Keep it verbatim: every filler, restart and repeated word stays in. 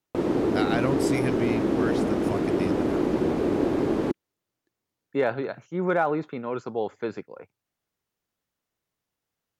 I don't see him being worse than fucking D'Angelo. Yeah, he would at least be noticeable physically.